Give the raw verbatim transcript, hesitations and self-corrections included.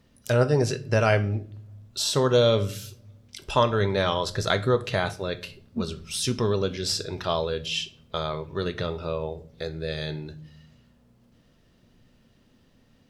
Another thing is that I'm sort of pondering now is because I grew up Catholic, was super religious in college, uh, really gung-ho, and then